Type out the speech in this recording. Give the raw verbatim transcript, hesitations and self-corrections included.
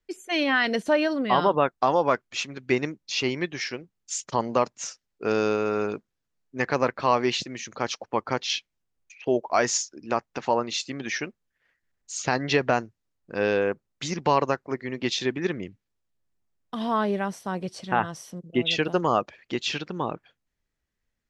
Gitmişsin yani sayılmıyor. Ama bak ama bak şimdi benim şeyimi düşün. Standart eee, ne kadar kahve içtiğimi düşün. Kaç kupa kaç soğuk ice latte falan içtiğimi düşün. Sence ben eee, bir bardakla günü geçirebilir miyim? Hayır asla Ha, geçiremezsin bu arada. geçirdim abi. Geçirdim abi.